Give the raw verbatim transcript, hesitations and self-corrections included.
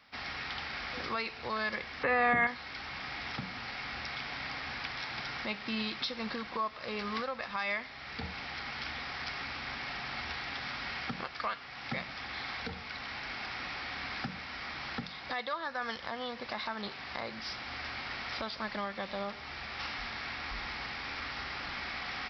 Light wood right there. Make the chicken coop go up a little bit higher. Oh, come on. Okay. I don't have that many. I don't even think I have any eggs. So it's not going to work out that well.